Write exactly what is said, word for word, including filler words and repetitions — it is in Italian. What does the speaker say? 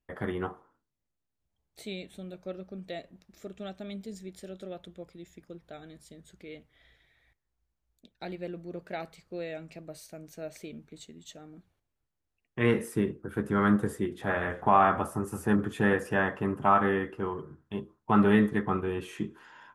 è carino. Sì, sono d'accordo con te. Fortunatamente in Svizzera ho trovato poche difficoltà, nel senso che a livello burocratico è anche abbastanza semplice, diciamo. Eh sì, effettivamente sì, cioè qua è abbastanza semplice sia che entrare che e quando entri e quando esci.